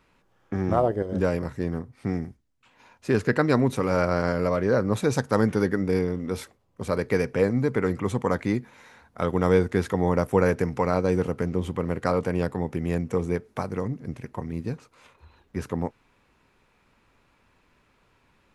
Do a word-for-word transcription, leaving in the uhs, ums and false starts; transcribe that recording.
Mm, Nada que ver. ya imagino. Mm. Sí, es que cambia mucho la, la variedad. No sé exactamente de, qué- de- de- o sea, de qué depende, pero incluso por aquí, alguna vez que es como era fuera de temporada y de repente un supermercado tenía como pimientos de Padrón, entre comillas, y es como,